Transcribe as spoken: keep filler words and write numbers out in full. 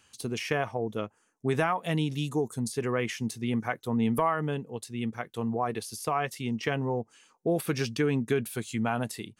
to the shareholder without any legal consideration to the impact on the environment or to the impact on wider society in general, or for just doing good for humanity.